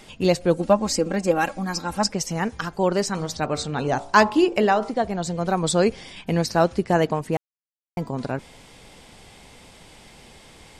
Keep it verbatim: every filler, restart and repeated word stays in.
y les preocupa pues siempre llevar unas gafas que sean acordes a nuestra personalidad. Aquí, en la óptica que nos encontramos hoy, en nuestra óptica de confianza, encontrar